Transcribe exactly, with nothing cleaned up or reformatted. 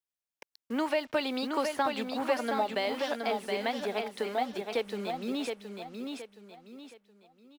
Nouvelle polémique Nouvelle au sein polémique du gouvernement belge, elle émane directement des cabinets ministres.